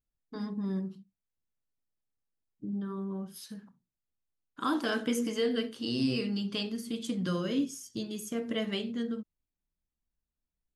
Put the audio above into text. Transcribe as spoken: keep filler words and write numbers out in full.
Uhum. Nossa. Ó, tava pesquisando aqui, o Nintendo Switch dois inicia a pré-venda no